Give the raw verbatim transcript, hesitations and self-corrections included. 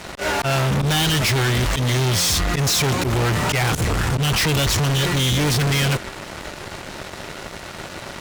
uh, manager, you can use, insert the word gaffer. I'm not sure that's one that we use in the N F L.